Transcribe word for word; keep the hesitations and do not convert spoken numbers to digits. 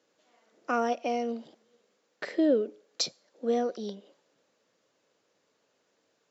I am Kurt Weill.